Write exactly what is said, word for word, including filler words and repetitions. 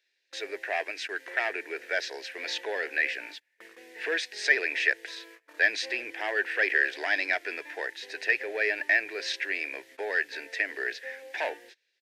of the province were crowded with vessels from a score of nations. First sailing ships, then steam-powered freighters lining up in the ports to take away an endless stream of boards and timbers, pulp,